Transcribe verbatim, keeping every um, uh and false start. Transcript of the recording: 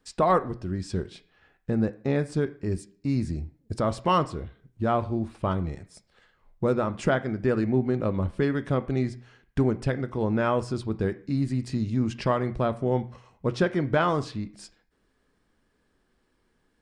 Start with the research. And the answer is easy. It's our sponsor, Yahoo Finance. Whether I'm tracking the daily movement of my favorite companies, doing technical analysis with their easy-to-use charting platform, or checking balance sheets,